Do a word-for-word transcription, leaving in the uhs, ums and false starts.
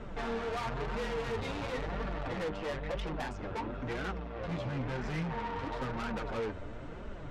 I heard you're coaching basketball. Yeah, keeps me busy. Keeps my mind off other